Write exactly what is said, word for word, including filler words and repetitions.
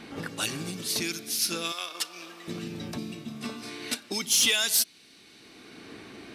к больным сердцам. Участь